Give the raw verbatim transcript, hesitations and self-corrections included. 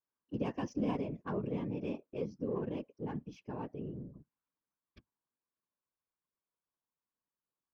Irakaslearen aurrean ere ez du horrek lan pixka bat egingo.